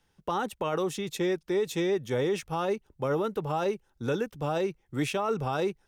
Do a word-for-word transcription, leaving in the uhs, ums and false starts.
પાંચ પાડોશી છે તે છે જયેશભાઈ, બળવંતભાઈ, લલિતભાઈ, વિશાલભાઈ